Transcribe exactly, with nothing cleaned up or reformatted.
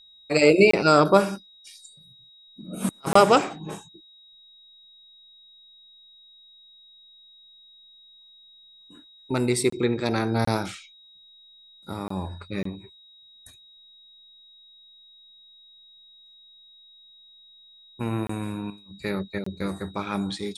Ada ini eh, apa apa apa mendisiplinkan anak. Oh, oke. Hmm, oke oke oke oke paham sih.